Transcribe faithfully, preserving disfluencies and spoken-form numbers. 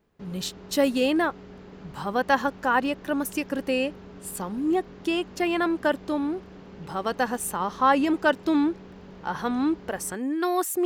निश्चयेन! भवतः कार्यक्रमस्य कृते सम्यक् केक् चयनं कर्तुं भवतः साहाय्यं कर्तुम् अहं प्रसन्नोऽस्मि।